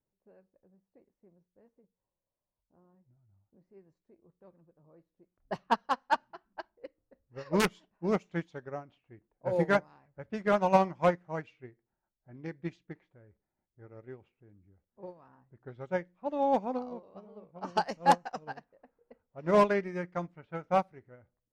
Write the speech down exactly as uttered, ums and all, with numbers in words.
the, the street is same as Bessie. Uh, no, no. We say the street, we're talking about the High Street. The Oor Street's a grand street. If, oh you go, if you go along High, High Street and nobody speaks to you, you're a real stranger. Oh my. Because I say, hello, hello, hello, hello, hello, hello, hello, hello. I know a lady that comes from South Africa.